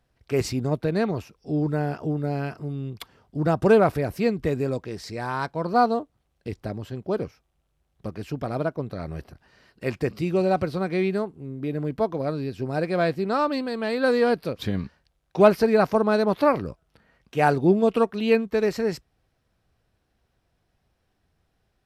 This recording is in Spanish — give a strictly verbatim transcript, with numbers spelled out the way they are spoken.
que si no tenemos una, una, un, una prueba fehaciente de lo que se ha acordado, estamos en cueros, porque es su palabra contra la nuestra. El testigo de la persona que vino viene muy poco, porque su madre que va a decir, no, mi, mi, mi le dio esto. Sí. ¿Cuál sería la forma de demostrarlo? Que algún otro cliente de ese